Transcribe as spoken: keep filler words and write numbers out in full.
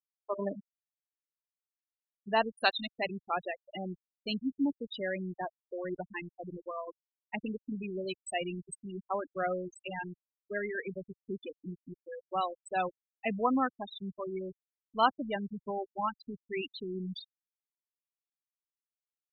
Totally. That is such an exciting project, and thank you so much for sharing that story behind Club in the World. I think it's going to be really exciting to see how it grows and where you're able to take it in the future as well. So I have one more question for you. Lots of young people want to create change